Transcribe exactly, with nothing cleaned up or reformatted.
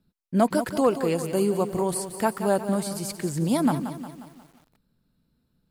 Но как только я задаю вопрос, как вы относитесь к изменам,